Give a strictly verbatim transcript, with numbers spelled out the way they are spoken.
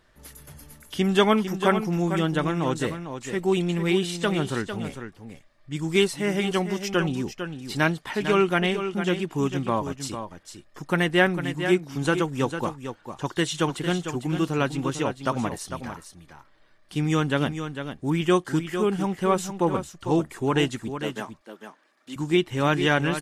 김정은 북한 국무위원장은 어제 최고인민회의 시정연설을 통해 미국의 새 행정부 출연 이후 지난 팔 개월간의 행적이 보여준 바와 같이 북한에 대한 미국의 군사적 위협과 적대시 정책은 조금도 달라진 것이 없다고 말했습니다. 김 위원장은 오히려 그 표현 형태와 수법은 더욱 교활해지고 있다며 미국의 대화 제안을